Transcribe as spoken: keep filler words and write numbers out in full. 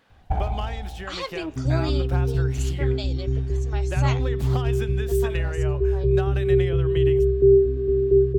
But my name's Jeremy Kemp, and I'm the pastor here. That only applies in this scenario, not in any other meetings.